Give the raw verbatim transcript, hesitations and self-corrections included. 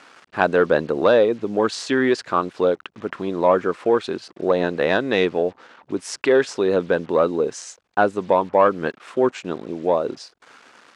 Had there been delay, the more serious conflict between larger forces, land and naval, would scarcely have been bloodless, as the bombardment fortunately was.